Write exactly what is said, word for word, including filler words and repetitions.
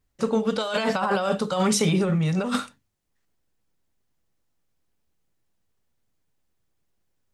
Tu computadora dejas al lado de tu cama y seguís durmiendo.